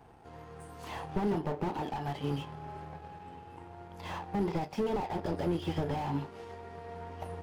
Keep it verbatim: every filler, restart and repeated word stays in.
wannan babban al'amari ne wanda da tun yana ɗan ƙanƙani kika gaya mu